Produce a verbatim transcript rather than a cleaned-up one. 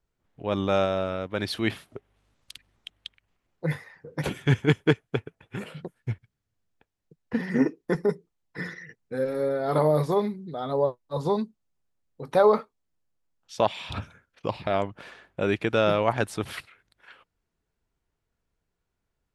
ولا بني سويف؟ آه، على اظن على اظن وتاوا. صح. صح يا عم. ادي كده واحد صفر.